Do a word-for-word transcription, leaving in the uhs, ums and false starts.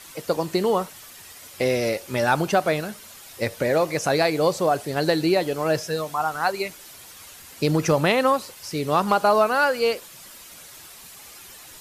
esto continúa. Eh, me da mucha pena. Espero que salga airoso al final del día. Yo no le deseo mal a nadie. Y mucho menos, si no has matado a nadie,